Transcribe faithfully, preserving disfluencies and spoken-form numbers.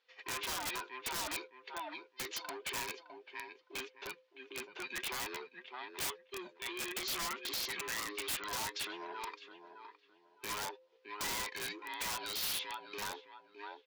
It's okay, it's okay, with the, with the vagina, you start to sit around just relax, relax, you know, and, and, and just, you know,